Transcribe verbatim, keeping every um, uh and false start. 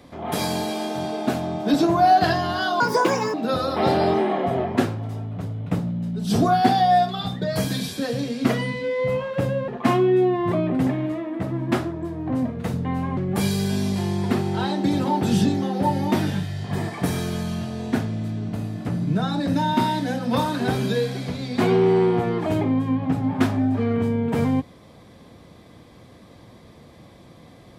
There's a red house under. It's where my baby stays. I ain't been home to see my woman ninety-nine and one half days.